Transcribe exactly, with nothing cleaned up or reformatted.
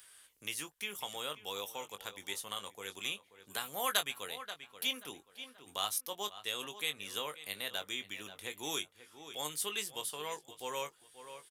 নিযুক্তিৰ সময়ত বয়সৰ কথা বিবেচনা নকৰে বুলি ডাঙৰ দাবী কৰে, কিন্তু বাস্তৱত তেওঁলোকে নিজৰ এনে দাবীৰ বিৰুদ্ধে গৈ পঞ্চল্লিশ বছৰৰ ওপৰৰ